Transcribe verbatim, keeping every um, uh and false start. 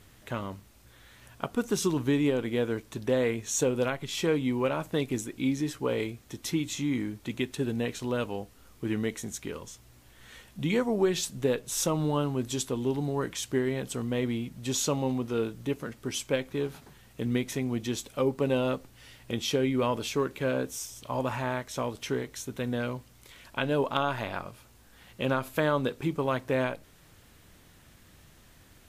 com. I put this little video together today so that I could show you what I think is the easiest way to teach you to get to the next level with your mixing skills. Do you ever wish that someone with just a little more experience, or maybe just someone with a different perspective in mixing, would just open up and show you all the shortcuts, all the hacks, all the tricks that they know? I know I have, and I found that people like that